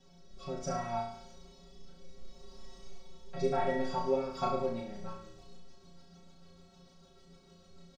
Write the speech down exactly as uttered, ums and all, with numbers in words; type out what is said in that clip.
พอจะอธิบายได้ไหมครับว่าเขาเป็นคนยังไงบ้าง